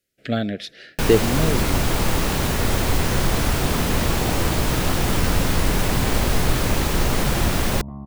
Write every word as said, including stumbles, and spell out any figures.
planets. They move.